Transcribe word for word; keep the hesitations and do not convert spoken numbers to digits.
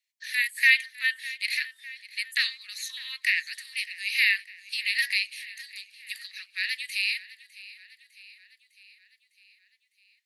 khai, khai thông quan đến hãng đến tàu hoặc là kho cả các thứ để lấy hàng, thì đấy là cái thủ tục nhập khẩu hàng hóa là như thế.